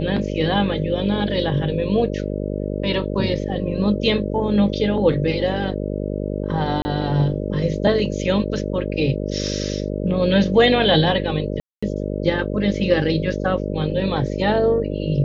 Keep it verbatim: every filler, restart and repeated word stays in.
la ansiedad, me ayudan a relajarme mucho, pero pues al mismo tiempo no quiero volver a, a, a esta adicción, pues porque no, no es bueno a la larga, ¿me entiendes? Ya por el cigarrillo estaba fumando demasiado y